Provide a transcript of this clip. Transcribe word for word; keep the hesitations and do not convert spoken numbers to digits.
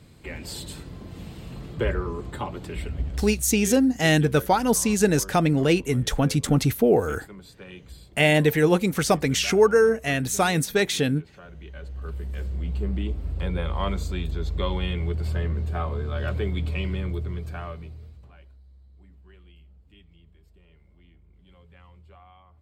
Against better competition. Complete season, and the final season is coming late in twenty twenty-four. And if you're looking for something shorter and science fiction, try to be as perfect as we can be, and then honestly just go in with the same mentality. Like, I think we came in with the mentality like we really did need this game. We, you know, down Ja,